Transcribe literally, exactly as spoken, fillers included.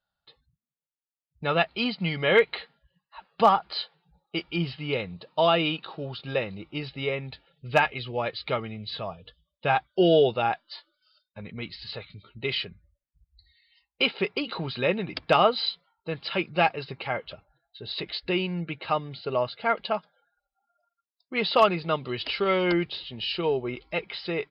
Now that is numeric, but it is the end. I equals len. It is the end. That is why it's going inside. That or that, and it meets the second condition. If it equals len, and it does, then take that as the character. So sixteen becomes the last character. Reassign his number is true to ensure we exit